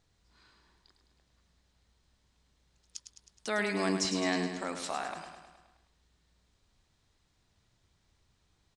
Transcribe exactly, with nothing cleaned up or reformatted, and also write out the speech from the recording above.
thirty-one ten profile.